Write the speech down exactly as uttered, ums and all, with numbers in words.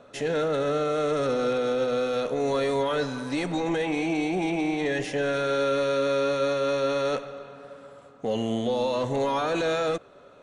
يشاء ويعذب من يشاء والله على